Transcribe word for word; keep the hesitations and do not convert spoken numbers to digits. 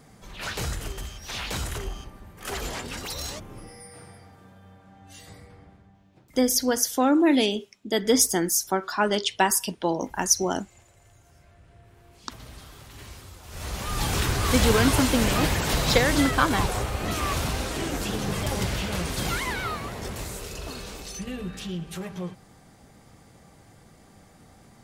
This was formerly the distance for college basketball as well. Did you learn something new? Share it in the comments. Blue team triple.